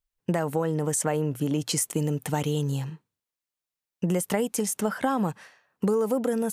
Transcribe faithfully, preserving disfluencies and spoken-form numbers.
довольного своим величественным творением. Для строительства храма было выбрано